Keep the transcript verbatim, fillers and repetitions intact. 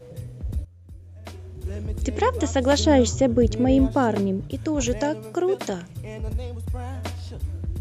Ты правда соглашаешься быть моим парнем? И тоже так круто.